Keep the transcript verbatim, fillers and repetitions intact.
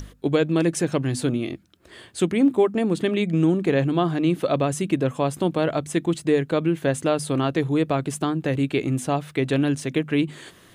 उबैद मलिक से खबरें सुनिए। सुप्रीम कोर्ट ने मुस्लिम लीग नून के रहनुमा हनीफ अब्बासी की दरख्वास्तों पर अब से कुछ देर कबल फैसला सुनाते हुए पाकिस्तान तहरीक इंसाफ के जनरल सेक्रेटरी